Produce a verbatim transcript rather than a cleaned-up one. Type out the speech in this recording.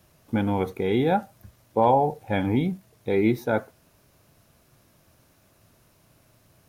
menores que ella, Paul, Henri e Isaac.